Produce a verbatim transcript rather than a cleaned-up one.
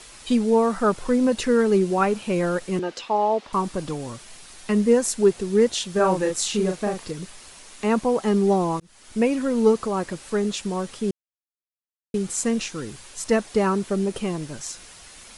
She wore her prematurely white hair in a tall pompadour, and this, with the rich velvets she affected, ample and long, made her look like a French marquise of the eighteenth century, stepped down from the canvas.